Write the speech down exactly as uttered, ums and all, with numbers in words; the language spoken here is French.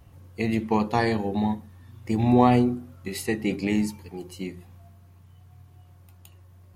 et du portail roman témoignent de cette église primitive.